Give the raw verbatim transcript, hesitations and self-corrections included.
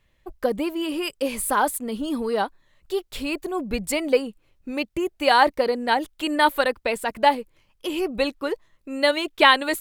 ਕਦੇ ਵੀ ਇਹ ਅਹਿਸਾਸ ਨਹੀਂ ਹੋਇਆ ਕੀ ਖੇਤ ਨੂੰ ਬੀਜਣ ਲਈ ਮਿੱਟੀ ਤਿਆਰ ਕਰਨ ਨਾਲ ਕਿੰਨਾ ਫ਼ਰਕ ਪੈ ਸਕਦਾ ਹੈ। ਇਹ ਬਿਲਕੁਲ ਨਵੇਂ ਕੈਨਵਸ